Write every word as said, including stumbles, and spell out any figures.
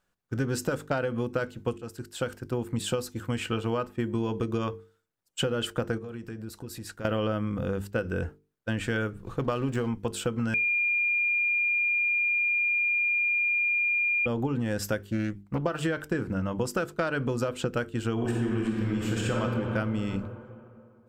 gdyby Steph Curry był taki podczas tych trzech tytułów mistrzowskich, myślę, że łatwiej byłoby go sprzedać w kategorii tej dyskusji z Karolem wtedy. W sensie chyba ludziom potrzebny ogólnie jest taki, no bardziej aktywny, no bo Steph Curry był zawsze taki, że uśpił ludzi tymi sześcioma trójkami